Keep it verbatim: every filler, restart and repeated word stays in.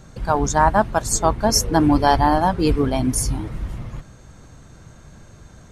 Causada per soques de moderada virulència.